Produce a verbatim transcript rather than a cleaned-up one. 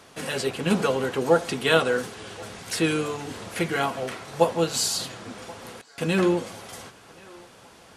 as a canoe builder to work together to figure out, well, what was canoe